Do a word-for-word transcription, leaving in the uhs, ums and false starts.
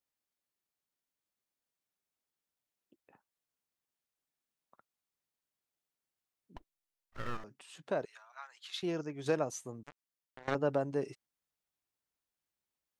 Evet, süper ya. Yani iki şehir de güzel aslında. Bu arada ben de